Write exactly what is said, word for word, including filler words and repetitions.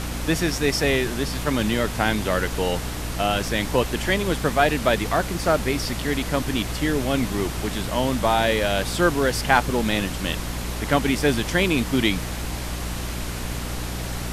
This is, they say, this is from a New York Times article uh, saying, quote, the training was provided by the Arkansas-based security company Tier one Group, which is owned by uh, Cerberus Capital Management. The company says the training, including